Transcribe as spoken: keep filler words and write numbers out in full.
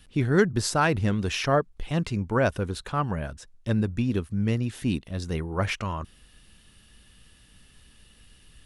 He heard beside him the sharp, panting breath of his comrades and the beat of many feet as they rushed on.